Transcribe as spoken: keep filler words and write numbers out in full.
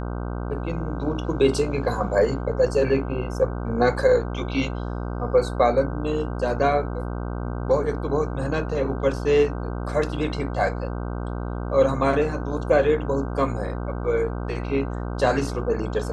लेकिन दूध को बेचेंगे कहाँ भाई? पता चले कि सब न ख क्योंकि पशुपालन में ज्यादा बहुत, एक तो बहुत मेहनत है, ऊपर से खर्च भी ठीक ठाक है। और हमारे यहाँ दूध का रेट बहुत कम है। अब देखिए, चालीस रुपए लीटर